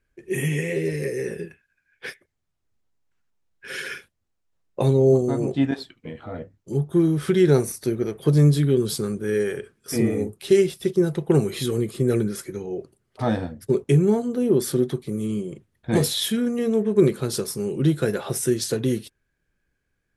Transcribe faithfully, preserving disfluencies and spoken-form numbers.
ええ、あこんな感の、じですよね。はい。僕、フリーランスというか、個人事業主なんで、その、ええ経費的なところも非常に気になるんですけど、はいはい。その エムアンドエー をするときに、まあ、はい。収入の部分に関しては、その、売り買いで発生した利益